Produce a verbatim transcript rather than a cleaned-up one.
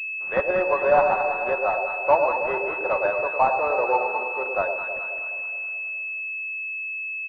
वेगवेगळ्या हातून येतात तो म्हणजे एक रव्याचो पातळ रवो म्हणून करतात.